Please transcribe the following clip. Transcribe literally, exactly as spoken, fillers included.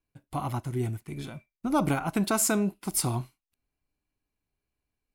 poawatarujemy w tej grze. No dobra, a tymczasem to co?